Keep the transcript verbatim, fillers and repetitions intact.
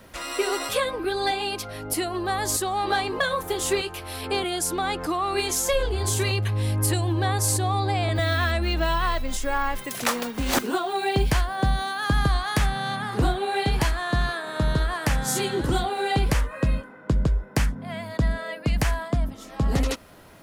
You can relate to my soul, my mouth and shriek. It is my core resilient stream to my soul, and I revive and strive to feel the glory. Ah, glory. Ah, sing glory.